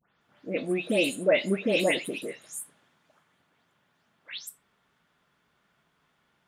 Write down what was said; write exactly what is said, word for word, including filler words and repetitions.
We can't, we can't medicate this.